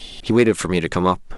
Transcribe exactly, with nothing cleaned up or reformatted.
He waited for me to come up.